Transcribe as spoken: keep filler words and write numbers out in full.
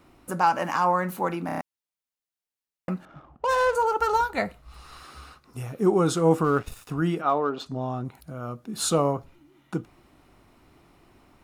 about an hour and forty minutes. Well, it was a little bit longer. Yeah, it was over three hours long. Uh, so the